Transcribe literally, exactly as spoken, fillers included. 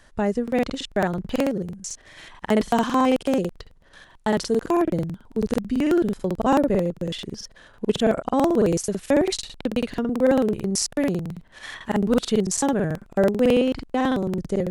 by the reddish-brown palings, and the high gate, and the garden with the beautiful barberry bushes, which are always the first to become grown in spring, and which in summer are weighed down with their